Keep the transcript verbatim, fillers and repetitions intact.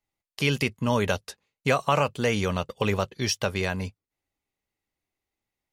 Kiltit noidat ja arat leijonat olivat ystäviäni.